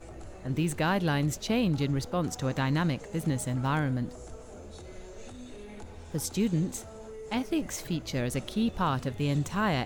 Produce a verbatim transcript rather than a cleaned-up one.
and these guidelines change in response to a dynamic business environment. For students, ethics feature as a key part of the entire